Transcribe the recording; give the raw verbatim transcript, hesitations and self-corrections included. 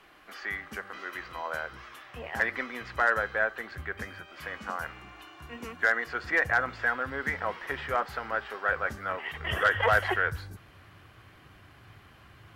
and see different movies and all that. Yeah. And you can be inspired by bad things and good things at the same time. Mm-hmm. Do you know what I mean? So see an Adam Sandler movie, and it'll piss you off so much you'll write like, you know, write five scripts.